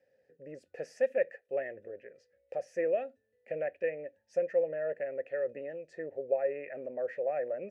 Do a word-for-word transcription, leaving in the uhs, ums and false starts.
these Pacific land bridges. Pasila, connecting Central America and the Caribbean to Hawaii and the Marshall Islands,